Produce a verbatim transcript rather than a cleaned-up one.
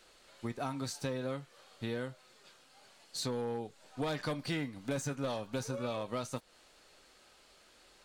with Angus Taylor here. So welcome King, blessed love, blessed love, Rastafari.